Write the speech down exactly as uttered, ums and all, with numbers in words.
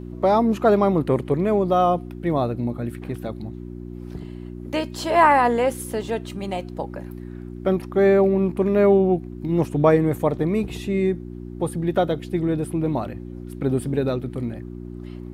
Păi am jucat de mai multe ori turneul, dar prima dată când mă calific este acum. De ce ai ales să joci Midnight Poker? Pentru că e un turneu, nu știu, buy-in-ul e foarte mic și posibilitatea câștigului e destul de mare, spre deosebire de alte turnee.